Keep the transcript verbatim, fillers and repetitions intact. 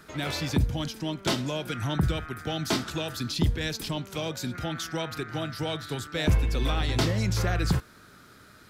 Now she's in punch drunk, dumb love, and humped up with bums and clubs and cheap ass chump thugs and punk scrubs that run drugs. Those bastards are lying. They ain't satisfied.